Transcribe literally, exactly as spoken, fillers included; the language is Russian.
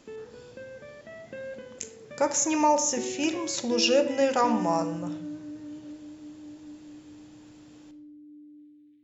как снимался фильм служебный роман?